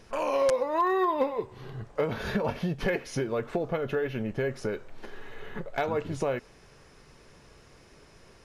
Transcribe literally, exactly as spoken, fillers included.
oh, and, like he takes it, like full penetration, he takes it, and like he's like,